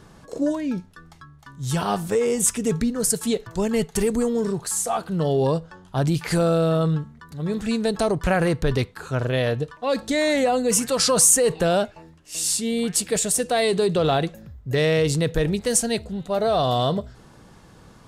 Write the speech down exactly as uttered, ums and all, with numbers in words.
Cui? Ia vezi cât de bine o să fie. Bă, ne trebuie un rucsac nouă. Adică am umplut inventarul prea repede, cred. Ok, am găsit o șosetă. Și ci că șoseta e doi dolari. Deci ne permitem să ne cumpărăm